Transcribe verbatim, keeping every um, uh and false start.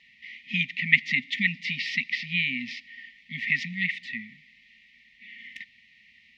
he'd committed twenty-six years of his life to.